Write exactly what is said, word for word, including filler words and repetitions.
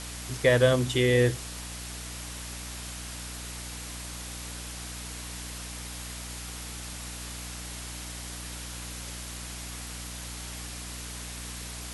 Carrom, chess.